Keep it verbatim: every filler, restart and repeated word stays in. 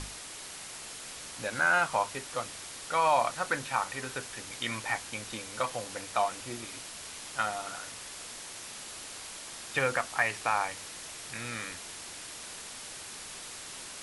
เดี๋ยวหน้าขอคิดก่อนก็ถ้าเป็นฉากที่รู้สึกถึง Impact จริงๆก็คงเป็นตอนที่อ่าเจอกับไอน์สไตน์อืม